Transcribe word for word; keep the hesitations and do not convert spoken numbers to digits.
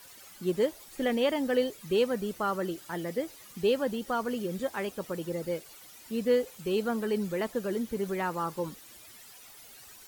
இது சில நேரங்களில் தேவ தீபாவளி அல்லது தேவ தீபாவளி என்று அழைக்கப்படுகிறது. இது தெய்வங்களின் விளக்குகளின் திருவிழாவாகும்.